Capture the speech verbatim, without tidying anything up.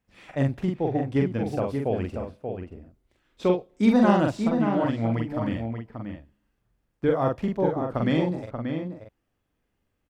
and people who give themselves fully to Him. So even on a Sunday morning when we come in, when we come in, there are people who come in, come in,